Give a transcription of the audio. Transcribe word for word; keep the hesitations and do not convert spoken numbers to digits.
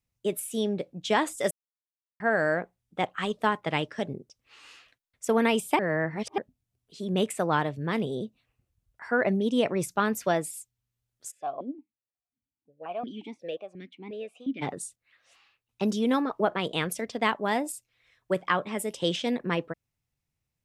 it seemed just as her that I thought that I couldn't. So when I said to her, he makes a lot of money, her immediate response was, so why don't you just make as much money as he does? And do you know what my answer to that was? Without hesitation, my brain